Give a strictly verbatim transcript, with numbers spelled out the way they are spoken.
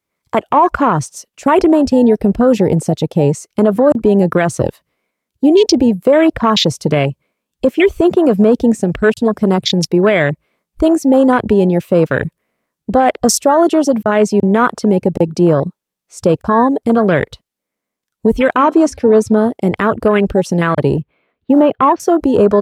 At all costs, try to maintain your composure in such a case and avoid being aggressive. You need to be very cautious today. If you're thinking of making some personal connections, beware. Things may not be in your favor. But astrologers advise you not to make a big deal. Stay calm and alert. With your obvious charisma and outgoing personality, you may also be able